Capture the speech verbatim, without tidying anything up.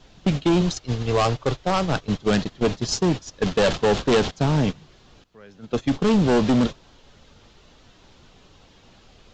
big games in Milan Cortana in twenty twenty-six at the appropriate time. President of Ukraine Volodymyr